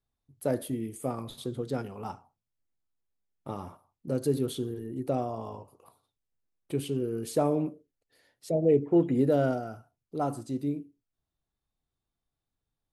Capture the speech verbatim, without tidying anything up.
再去放生抽酱油了啊。那这就是一道就是香香味扑鼻的辣子鸡丁。